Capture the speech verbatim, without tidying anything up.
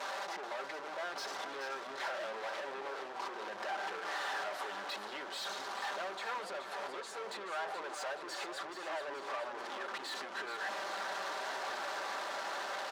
If you're larger than that, here you have a handler including an adapter uh, for you to use. Now in terms of listening to your iPhone inside this case, we didn't have any problem with the earpiece speaker.